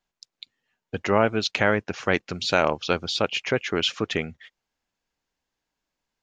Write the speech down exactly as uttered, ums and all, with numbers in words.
The drivers carried the freight themselves over such treacherous footing